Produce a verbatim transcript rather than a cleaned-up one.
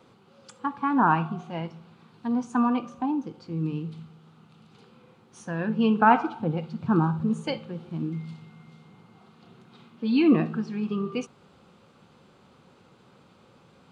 "How can I," he said, "unless someone explains it to me?" So he invited Philip to come up and sit with him. The eunuch was reading this